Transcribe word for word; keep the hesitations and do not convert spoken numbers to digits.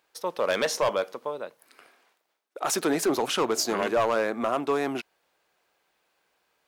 z tohto remesla, alebo jak to povedať? Asi to nechcem zovšeobecňovať, mm. ale mám dojem, že